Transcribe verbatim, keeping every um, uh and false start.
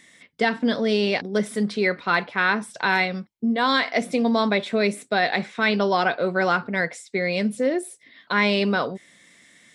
definitely listen to your podcast. I'm not a single mom by choice, but I find a lot of overlap in our experiences. I'm